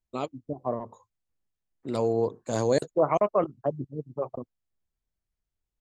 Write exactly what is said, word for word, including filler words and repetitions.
الألعاب اللي فيها حركة. لو كهوايات فيها حركة، أنا بحب الحاجات اللي فيها حركة.